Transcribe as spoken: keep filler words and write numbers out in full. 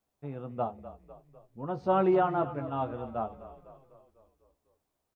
இருந்தார், குணசாலியான பெண்ணாக இருந்தார்.